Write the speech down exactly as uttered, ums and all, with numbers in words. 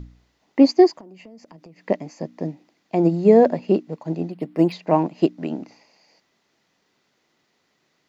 Business conditions are difficult and uncertain, and the year ahead will continue to bring strong headwinds.